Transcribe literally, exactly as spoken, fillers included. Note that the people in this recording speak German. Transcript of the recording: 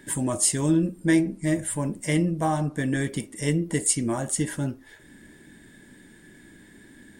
Informationsmenge von n-Bahn benötigt n Dezimalziffern